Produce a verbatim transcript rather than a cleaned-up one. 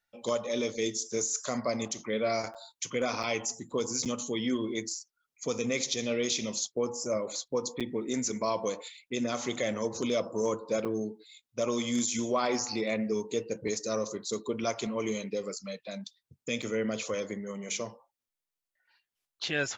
God elevates this company to greater to greater heights, because it's not for you, it's for the next generation of sports uh, of sports people in Zimbabwe, in Africa, and hopefully abroad, that will that will use you wisely and they'll get the best out of it. So good luck in all your endeavors, mate, and thank you very much for having me on your show. Cheers.